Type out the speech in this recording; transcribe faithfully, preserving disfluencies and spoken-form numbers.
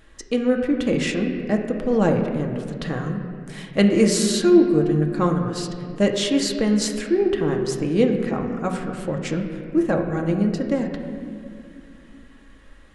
in reputation at the polite end of the town, and is so good an economist that she spends three times the income of her fortune without running into debt.